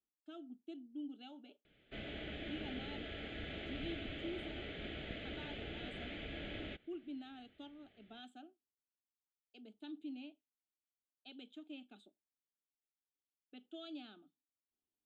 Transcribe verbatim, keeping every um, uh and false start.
tawgu teddungu rewɓe hiranaaɓe jogiiɓe cuusal haɓaade baasal hulɓinaare torla e baasal eɓe tampine eɓe coke kaso ɓe tooñaama